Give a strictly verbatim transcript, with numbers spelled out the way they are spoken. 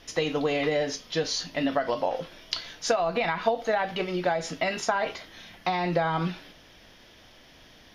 stay the way it is just in the regular bowl. So again, I hope that I've given you guys some insight, and um,